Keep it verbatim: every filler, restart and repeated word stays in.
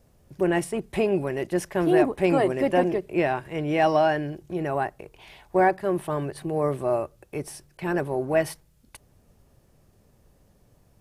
When I see penguin, it just comes Pengu out penguin. Good, it good, doesn't, good, good. Yeah, and yellow, and you know, I, where I come from, it's more of a, it's kind of a West